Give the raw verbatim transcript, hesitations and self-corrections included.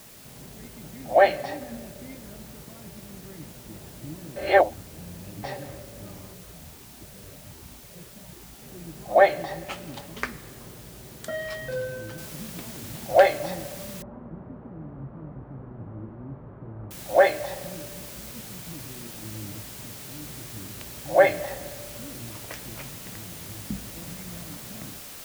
Wait. You. Wait. Wait. Wait. Wait.